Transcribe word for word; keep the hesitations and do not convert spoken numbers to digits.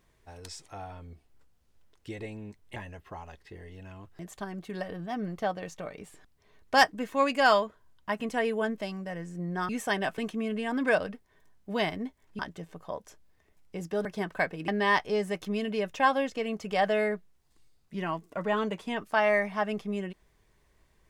as um, getting kind of product here, you know. It's time to let them tell their stories. But before we go, I can tell you one thing that is not, you sign up for the community on the road when not difficult is build a Camp Carpe Diem. And that is a community of travelers getting together, you know, around a campfire, having community.